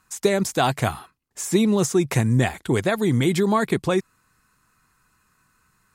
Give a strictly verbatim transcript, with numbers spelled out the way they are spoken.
Stamps dot com. Seamlessly connect with every major marketplace.